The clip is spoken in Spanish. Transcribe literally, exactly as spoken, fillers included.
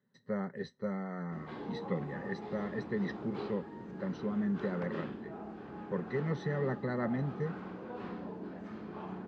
esta, esta historia, esta, este discurso tan sumamente aberrante? ¿Por qué no se habla claramente